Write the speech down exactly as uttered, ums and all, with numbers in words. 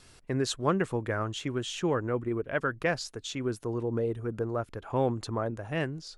In this wonderful gown she was sure nobody would ever guess that she was the little maid who had been left at home to mind the hens.